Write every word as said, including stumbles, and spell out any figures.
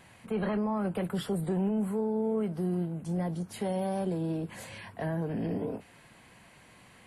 C'était vraiment quelque chose de nouveau, d'inhabituel et... Euh,